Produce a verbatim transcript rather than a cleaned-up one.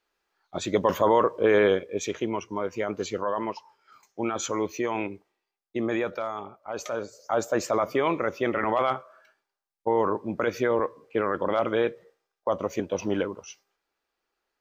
Así que, por favor, eh, exigimos, como decía antes, y rogamos una solución inmediata a esta, a esta instalación recién renovada por un precio, quiero recordar, de cuatrocientos mil euros.